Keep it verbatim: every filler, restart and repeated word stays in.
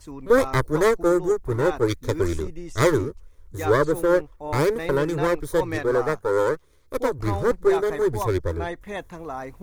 মই আপোনাৰ কৰবোৰ পুনৰ পৰীক্ষা কৰিলোঁ আৰু যোৱা বছৰ আইন সলনি হোৱাৰ পিছত দিব লগা কৰৰ এটা বৃহৎ পৰিমাণ মই বিচাৰি পালোঁ।